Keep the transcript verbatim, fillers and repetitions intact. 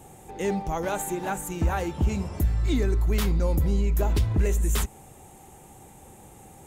Emperor Selassie I King, Hail Queen Omega, bless the